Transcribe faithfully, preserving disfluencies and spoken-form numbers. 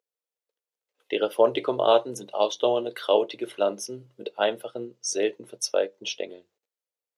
Die Raphonticum-Arten sind ausdauernde, krautige Pflanzen mit einfachen, selten verzweigten Stängeln.